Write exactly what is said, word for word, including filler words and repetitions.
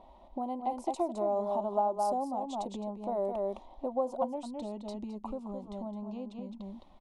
When an Exeter girl had allowed so much to be inferred, it was understood to be equivalent to an engagement.